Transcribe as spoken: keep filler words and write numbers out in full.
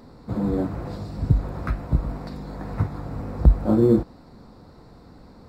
Oh, yeah. I mean,